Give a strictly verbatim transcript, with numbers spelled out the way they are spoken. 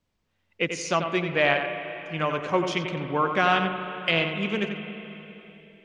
It's something that, you know, the coaching can work on. And even if